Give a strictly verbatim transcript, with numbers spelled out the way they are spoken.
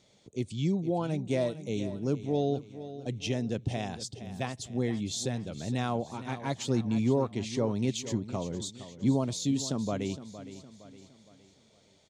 If you want to get a liberal agenda passed, that's where you send them. And now, actually, New York is showing its true colors. You want to sue somebody,